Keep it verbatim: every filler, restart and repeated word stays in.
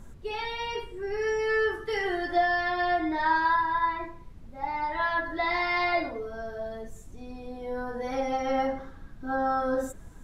Gave proof through the night that our plan was still there. Oh,